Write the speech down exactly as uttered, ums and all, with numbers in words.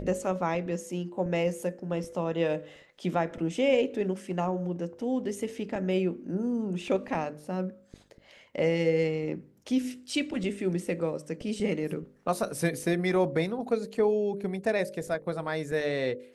dessa vibe assim, começa com uma história que vai para um jeito e no final muda tudo e você fica meio hum, chocado, sabe? É, Que f- tipo de filme você gosta? Que gênero? Nossa, você mirou bem numa coisa que eu, que eu me interesso, que é essa coisa mais é,